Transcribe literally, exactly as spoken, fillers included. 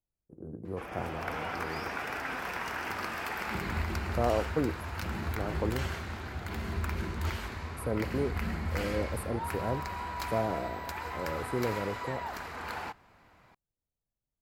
يرفع عنها يعني. فقل نعم قل سامحني أسألك سؤال، ففي نظرك